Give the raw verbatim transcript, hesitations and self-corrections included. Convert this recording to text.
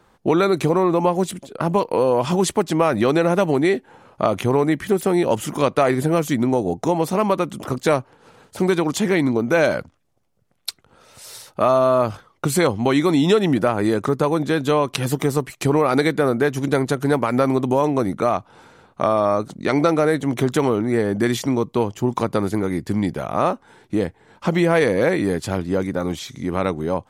원래는 결혼을 너무 하고 싶, 하고, 어, 하고 싶었지만 연애를 하다 보니 아, 결혼이 필요성이 없을 것 같다 이렇게 생각할 수 있는 거고 그거 뭐 사람마다 각자 상대적으로 차이가 있는 건데 아 글쎄요 뭐 이건 인연입니다. 예 그렇다고 이제 저 계속해서 결혼을 안 하겠다는데 주근장창 그냥 만나는 것도 뭐한 거니까 아 양당 간에 좀 결정을 예 내리시는 것도 좋을 것 같다는 생각이 듭니다. 예 합의하에 예 잘 이야기 나누시기 바라고요.